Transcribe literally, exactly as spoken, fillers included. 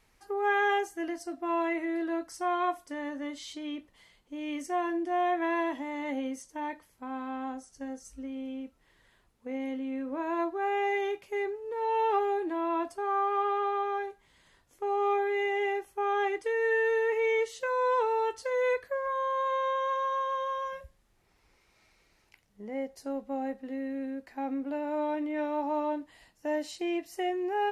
Where's the little boy who looks after the sheep? He's under a haystack fast asleep. Will you awake him? No, not I. For if I do, he's sure to cry. Little boy blue, come blow on your horn. The sheep's in the